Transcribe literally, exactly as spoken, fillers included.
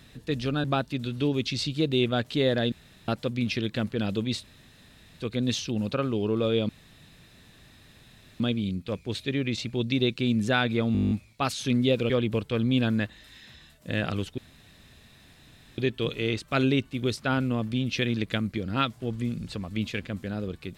giornata di battito dove ci si chiedeva chi era il adatto a vincere il campionato, visto che nessuno tra loro lo aveva mai vinto. A posteriori si può dire che Inzaghi ha un passo indietro, Pioli portò il Milan eh, allo scudetto e Spalletti quest'anno a vincere il campionato, può vin- insomma a vincere il campionato perché